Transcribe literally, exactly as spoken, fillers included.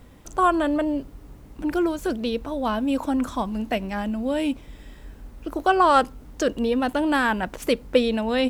ตอนนั้นมันมันก็รู้สึกดีเพราะว่ามีคนขอมึงแต่งงานนะเว้ยแล้วกูก็รอจุดนี้มาตั้งนานอ่ะสิบปีนะเว้ย